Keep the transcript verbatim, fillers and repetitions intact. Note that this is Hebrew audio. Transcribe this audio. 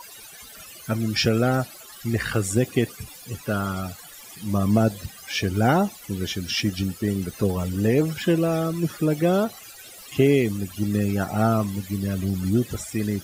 הממשלה מחזקת את המעמד שלה, ושל שי ג'ינפינג בתור הלב של המפלגה, כמגיני העם, מגיני הלאומיות הסינית,